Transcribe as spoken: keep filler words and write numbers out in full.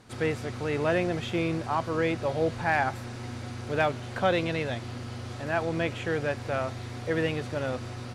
It's basically letting the machine operate the whole path without cutting anything. And that will make sure that uh, everything is going to